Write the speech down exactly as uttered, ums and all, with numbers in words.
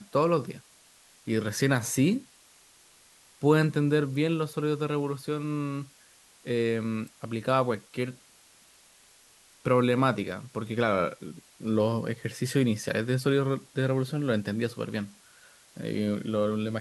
todos los días. Y recién así pude entender bien los sólidos de revolución eh, aplicada a cualquier problemática. Porque claro, los ejercicios iniciales de sólidos de revolución los entendía súper bien. Eh, lo, lo